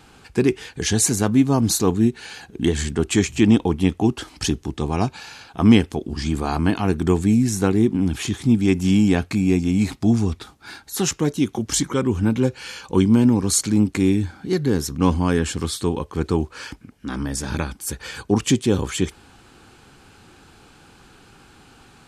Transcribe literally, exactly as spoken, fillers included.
Tedy, že se zabývám slovy, jež do češtiny odněkud připutovala a my je používáme, ale kdo ví, zdali všichni vědí, jaký je jejich původ. Což platí ku příkladu hnedle o jménu rostlinky, jedné z mnoha, jež rostou a kvetou na mé zahrádce. Určitě ho všichni